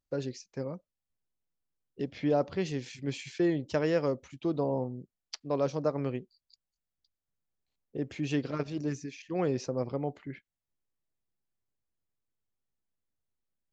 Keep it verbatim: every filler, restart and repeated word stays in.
stage, et cetera. Et puis après, j'ai- je me suis fait une carrière euh, plutôt dans, dans la gendarmerie. Et puis j'ai gravi les échelons et ça m'a vraiment plu.